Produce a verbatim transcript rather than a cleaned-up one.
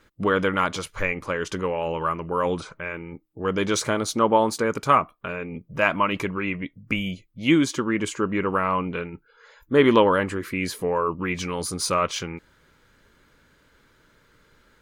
where they're not just paying players to go all around the world, and where they just kind of snowball and stay at the top. And that money could re- be used to redistribute around, and maybe lower entry fees for regionals and such. And